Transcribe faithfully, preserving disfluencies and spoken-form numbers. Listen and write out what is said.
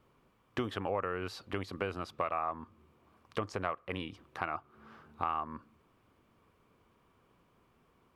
doing some orders, doing some business, but um, don't send out any kind of um,